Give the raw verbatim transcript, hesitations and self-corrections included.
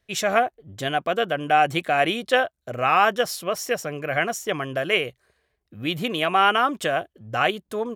इशः जनपददण्डाधिकारी च राजस्वस्य सङ्ग्रहणस्य मण्डले विधिनियमानां च दायित्वं